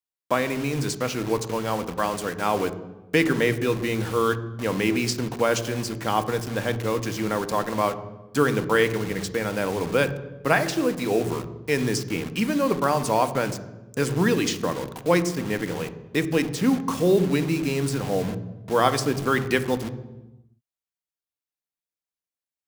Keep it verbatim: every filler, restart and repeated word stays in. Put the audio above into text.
by any means, especially with what's going on with the Browns right now, with Baker Mayfield being hurt, you know, maybe some questions of confidence in the head coach, as you and I were talking about during the break, and we can expand on that a little bit. But I actually like the over in this game, even though the Browns offense has really struggled quite significantly. They've played two cold, windy games at home, where obviously it's very difficult to